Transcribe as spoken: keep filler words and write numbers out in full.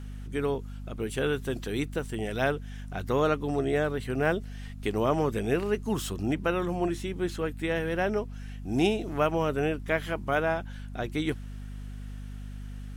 Quiero aprovechar esta entrevista, señalar a toda la comunidad regional que no vamos a tener recursos ni para los municipios y sus actividades de verano, ni vamos a tener caja para aquellos